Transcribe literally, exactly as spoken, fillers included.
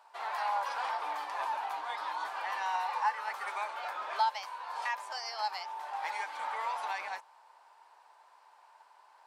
And uh, how do you like the new boat? Love it. Absolutely love it. And you have two girls, and I guess.